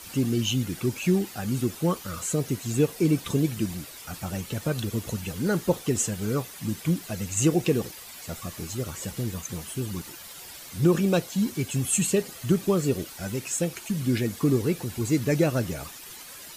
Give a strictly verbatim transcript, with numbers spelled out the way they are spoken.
T Meiji de Tokyo a mis au point un synthétiseur électronique de goût, appareil capable de reproduire n'importe quelle saveur, le tout avec zéro calorie. Ça fera plaisir à certaines influenceuses beauté. Norimaki est une sucette deux point zéro avec cinq tubes de gel coloré composés d'agar-agar.